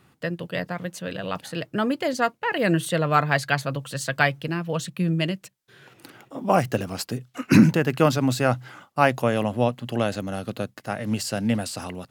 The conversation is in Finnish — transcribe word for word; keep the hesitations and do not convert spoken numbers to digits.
tukea tarvitseville lapsille. No miten sä oot pärjännyt siellä varhaiskasvatuksessa kaikki nämä vuosikymmenet? Vaihtelevasti. Tietenkin on semmoisia aikoja, jolloin tulee semmoinen, että tätä ei missään nimessä halua